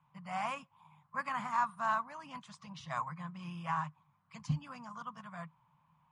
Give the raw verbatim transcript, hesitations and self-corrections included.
Today, we're going to have a really interesting show. We're going to be uh, continuing a little bit of our